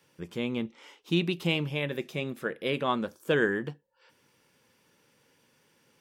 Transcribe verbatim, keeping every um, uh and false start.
the king, and he became hand of the king for Aegon the Third.